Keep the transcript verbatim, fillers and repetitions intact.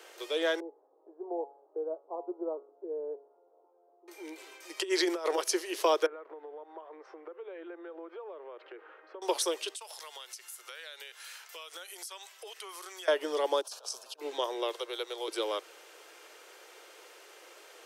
Da yəni bizim o belə adı biraz e, qeyri-normativ ifadələrlə olan mahnısında belə elə melodiyalar var ki, sən baxsan ki, çox romantikdir də. Yəni bazen insan o dövrün yəqin romantikasıdır ki, bu mahnılarda belə melodiyalar.